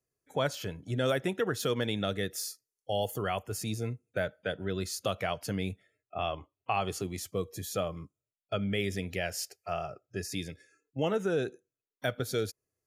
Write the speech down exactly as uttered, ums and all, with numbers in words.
question. You know, I think there were so many nuggets all throughout the season that that really stuck out to me. Um, obviously, we spoke to some amazing guests uh, this season. One of the episodes